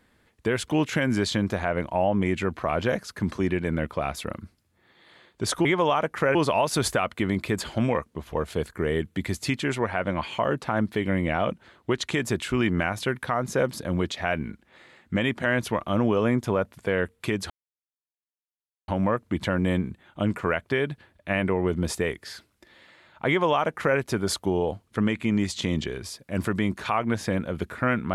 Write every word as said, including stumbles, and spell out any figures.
Their school transitioned to having all major projects completed in their classroom. The school gave a lot of credit. Schools also stopped giving kids homework before fifth grade because teachers were having a hard time figuring out which kids had truly mastered concepts and which hadn't. Many parents were unwilling to let their kids' homework be turned in uncorrected and or with mistakes. I give a lot of credit to the school for making these changes and for being cognizant of the current